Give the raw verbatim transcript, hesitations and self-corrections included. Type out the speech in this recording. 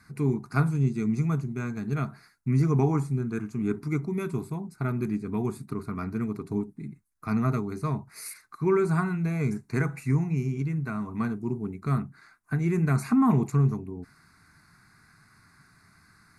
또 단순히 이제 음식만 준비하는 게 아니라 음식을 먹을 수 있는 데를 좀 예쁘게 꾸며줘서 사람들이 이제 먹을 수 있도록 잘 만드는 것도 더 가능하다고 해서 그걸로 해서 하는데 대략 비용이 일 인당 얼마냐 물어보니까 한 일 인당 삼만 오천 원 정도